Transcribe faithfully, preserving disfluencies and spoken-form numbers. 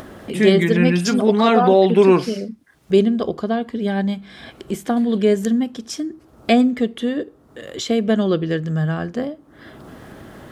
Bütün gününüzü bunlar doldurur. Benim de o kadar kötü, yani İstanbul'u gezdirmek için en kötü şey ben olabilirdim herhalde.